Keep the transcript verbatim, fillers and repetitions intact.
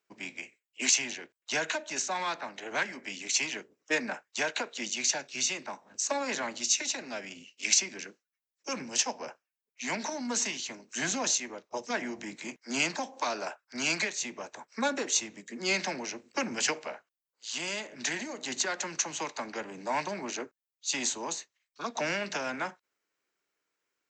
비게 육신적 야캅지 상와당 저바유비 육신적 됐나 야캅지 육샤 기신당 상회장 이 체체나비 육신적 은 뭐죠? 용공 무세형 주소시바 도가 유비기 년톡발라 년거지바도 만뎁시비기 년통고서 은 뭐죠? 예 드리오지 자좀 좀 소르당 거비 난동고서 시소스 나 공터나